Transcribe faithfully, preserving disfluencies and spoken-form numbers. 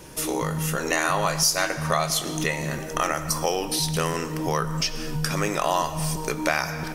For, for now I sat across from Dan on a cold stone porch, coming off the back